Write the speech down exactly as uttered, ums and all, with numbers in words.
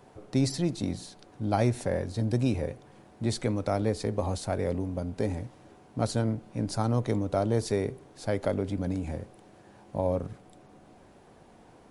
तीसरी चीज़ लाइफ है, ज़िंदगी है, जिसके मुताले से बहुत सारे अलूम बनते हैं। मसलन इंसानों के मुताले से साइकोलॉजी बनी है और